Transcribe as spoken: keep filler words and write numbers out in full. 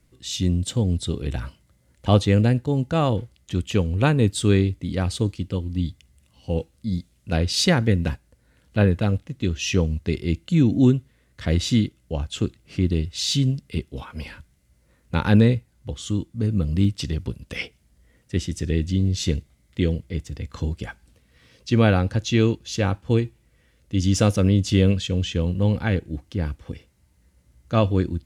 新创造的人。头前咱讲到，就将咱的罪伫耶稣基督里，互伊来赦免咱，咱会当得到上帝的救恩，开始活出迄个新的活命。那安尼，牧师要问你一个问题，这是一个人生中的一个考验。即摆人较少写批，伫二三十年前常常拢爱有寄批。教会有